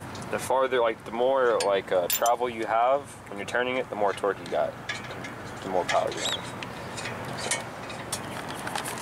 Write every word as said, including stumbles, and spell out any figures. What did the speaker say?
The farther, like, the more, like, uh, travel you have when you're turning it, the more torque you got, the more power you have.